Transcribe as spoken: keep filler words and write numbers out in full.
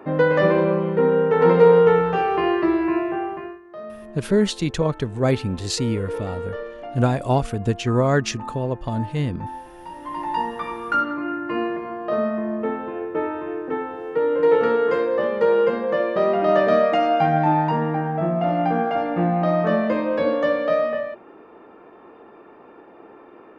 At first he talked of writing to see your father, and I offered that Gerard should call upon him.